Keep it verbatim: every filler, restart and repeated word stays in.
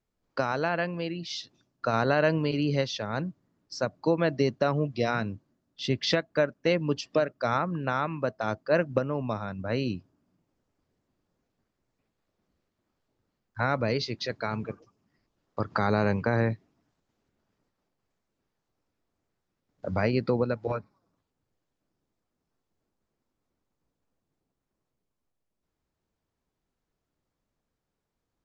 काला रंग मेरी श- काला रंग मेरी है शान, सबको मैं देता हूँ ज्ञान। शिक्षक करते मुझ पर काम, नाम बताकर बनो महान भाई। हाँ भाई, शिक्षक काम करते और काला रंग का है। भाई ये तो मतलब बहुत।